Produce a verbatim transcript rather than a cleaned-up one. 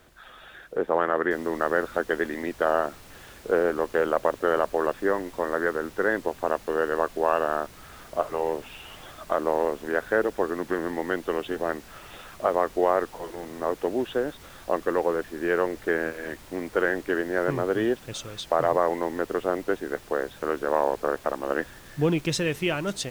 estaban abriendo una verja que delimita eh, lo que es la parte de la población con la vía del tren, pues para poder evacuar a, a los a los viajeros, porque en un primer momento los iban a evacuar con un autobuses, aunque luego decidieron que un tren que venía de Madrid mm, eso es. paraba unos metros antes y después se los llevaba otra vez para Madrid. Bueno, ¿y qué se decía anoche